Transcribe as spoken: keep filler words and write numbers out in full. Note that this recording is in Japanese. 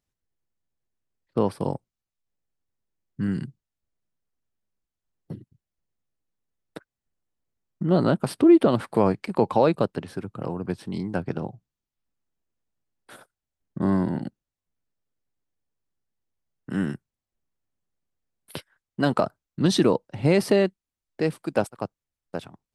そうそう。うん。まあなんかストリートの服は結構可愛かったりするから俺別にいいんだけど。うん。うん。なんかむしろ平成って服ダサかったじゃん。